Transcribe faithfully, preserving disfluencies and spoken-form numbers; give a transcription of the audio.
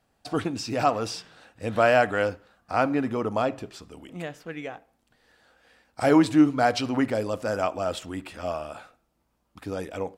aspirin and Cialis and Viagra, I'm going to go to my tips of the week. Yes, what do you got? I always do match of the week. I left that out last week uh, because I, I don't